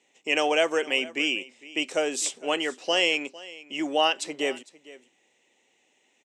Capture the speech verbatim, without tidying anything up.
you know, whatever it may be. Because when you're playing, you want to give